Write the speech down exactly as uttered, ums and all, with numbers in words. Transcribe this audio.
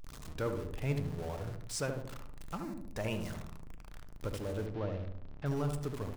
over the painting water, said, "Oh, damn," but let it lay and left the brook.